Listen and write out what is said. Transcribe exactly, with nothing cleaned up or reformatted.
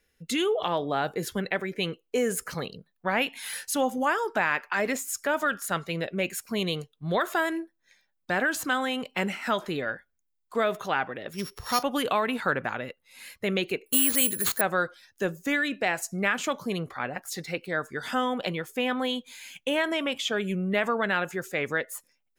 do all love is when everything is clean, right? So a while back, I discovered something that makes cleaning more fun, better smelling, and healthier. Grove Collaborative. You've probably already heard about it. They make it easy to discover the very best natural cleaning products to take care of your home and your family, and they make sure you never run out of your favorites.